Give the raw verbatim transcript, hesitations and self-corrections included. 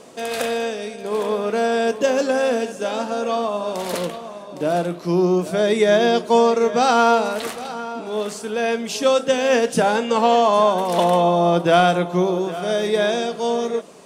ای نور دل زهرا در کوفه قربت مسلم شده تنها در کوفه قربت